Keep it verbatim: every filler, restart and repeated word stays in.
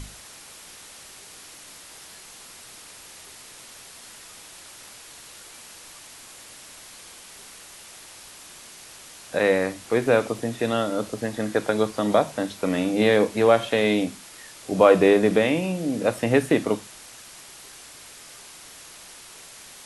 É, pois é, eu tô sentindo, eu tô sentindo que ele tá gostando bastante também. E eu, eu achei o boy dele bem, assim, recíproco.